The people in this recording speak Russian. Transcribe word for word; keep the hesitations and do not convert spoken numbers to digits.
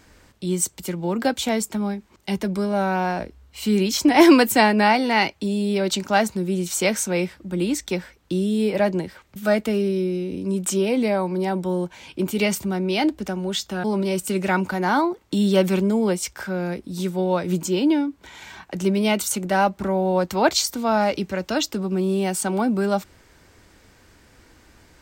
из Петербурга, общаюсь домой. Это было феерично, эмоционально и очень классно увидеть всех своих близких и родных. В этой неделе у меня был интересный момент, потому что у меня есть телеграм-канал, и я вернулась к его ведению. Для меня это всегда про творчество и про то, чтобы мне самой было